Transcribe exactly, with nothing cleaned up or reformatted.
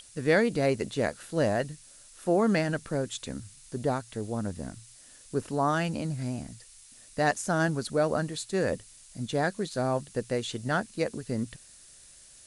The very day that Jack fled, four men approached him, the doctor one of them, with line in hand. That sign was well understood, and Jack resolved that they should not get within